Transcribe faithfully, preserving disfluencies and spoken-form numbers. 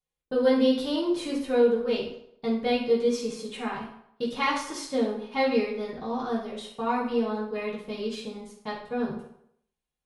But when they came to throw the weight, and begged Odysseus to try, he cast a stone heavier than all others far beyond where the Phaeacians had thrown.